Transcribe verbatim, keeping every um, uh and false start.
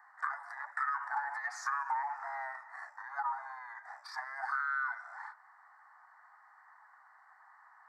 Sorriu.